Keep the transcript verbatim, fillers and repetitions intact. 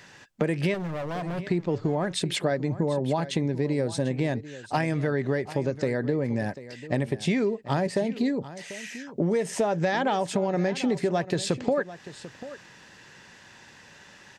But again, there are a lot more people who aren't subscribing who are watching the videos. And again, I am very grateful that they are doing that. And if it's you, I thank you. With uh, that, I also want to mention, if you'd like to support